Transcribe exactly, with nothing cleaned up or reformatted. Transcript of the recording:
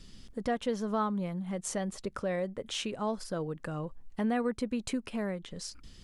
The Duchess of Amiens had since declared that she also would go, and there were to be two carriages.